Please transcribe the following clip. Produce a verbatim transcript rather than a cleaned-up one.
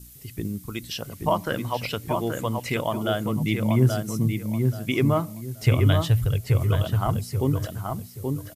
Ich bin politischer Reporter im Hauptstadtbüro von T-Online und neben mir sitzen, wie immer, T-Online-Chefredakteur Florian Harms und